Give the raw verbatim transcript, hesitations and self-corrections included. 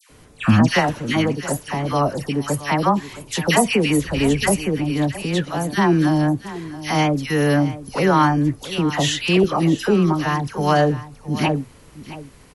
Hát negyedik osztályba, ötödik osztályba, és akkor beszélgetés, beszélgetés az nem egy olyan képesség, ami önmagától meg